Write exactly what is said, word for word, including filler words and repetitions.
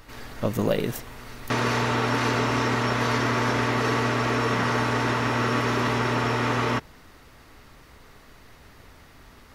of the lathe.